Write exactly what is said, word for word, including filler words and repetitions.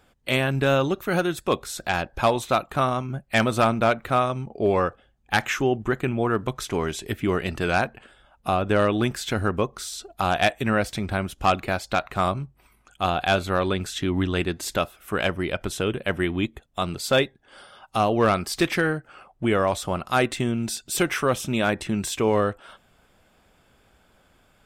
And uh, look for Heather's books at Powell's dot com, Amazon dot com, or actual brick-and-mortar bookstores if you are into that. Uh, there are links to her books uh, at interesting times podcast dot com, uh, as there are links to related stuff for every episode every week on the site. Uh, we're on Stitcher. We are also on iTunes. Search for us in the iTunes store.